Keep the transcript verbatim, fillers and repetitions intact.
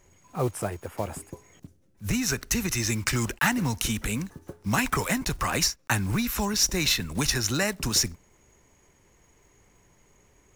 outside the forest. These activities include animal keeping, micro-enterprise and reforestation, which has led to a significant